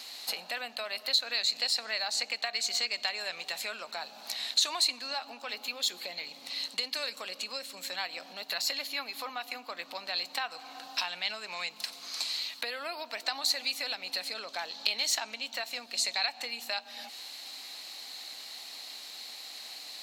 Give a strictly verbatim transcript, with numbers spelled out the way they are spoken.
interventores, tesoreros y tesoreras, secretarios y secretarios de Administración local. Somos sin duda un colectivo sui generis. Dentro del colectivo de funcionarios, nuestra selección y formación corresponde al Estado, al menos de momento. Pero luego prestamos servicio en la Administración local, en esa Administración que se caracteriza